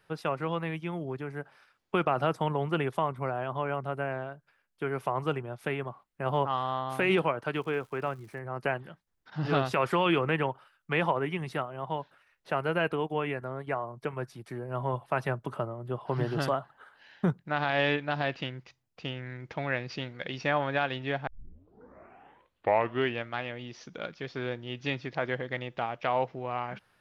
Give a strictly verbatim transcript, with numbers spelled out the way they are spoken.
我小时候那个鹦鹉就是会把它从笼子里放出来，然后让它在就是房子里面飞嘛，然后飞啊，一会儿它就会回到你身上站着。就小时候有那种美好的印象，然后想着在德国也能养这么几只，然后发现不可能，就后面就算了。那还那还挺挺通人性的。以前我们家邻居还宝哥也蛮有意思的，就是你一进去他就会跟你打招呼啊，